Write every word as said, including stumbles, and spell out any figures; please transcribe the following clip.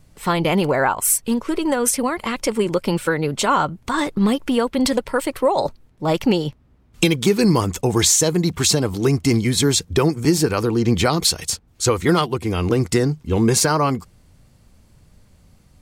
find anywhere else, including those who aren't actively looking for a new job, but might be open to the perfect role, like me. In a given month, over seventy percent of LinkedIn users don't visit other leading job sites. So if you're not looking on LinkedIn, you'll miss out on...